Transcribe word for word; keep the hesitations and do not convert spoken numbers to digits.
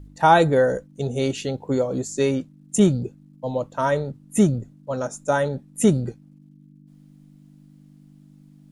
tiger in Haitian Creole, you say tig. One more time, tig. One last time, tig.